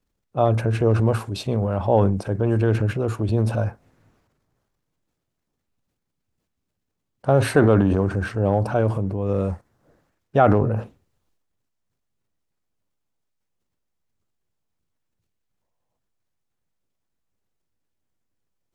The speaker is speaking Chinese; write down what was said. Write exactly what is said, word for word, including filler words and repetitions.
啊，城市有什么属性，然后你再根据这个城市的属性猜。它是个旅游城市，然后它有很多的亚洲人。